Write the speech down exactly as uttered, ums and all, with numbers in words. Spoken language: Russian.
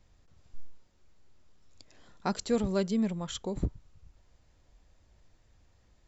актер владимир машков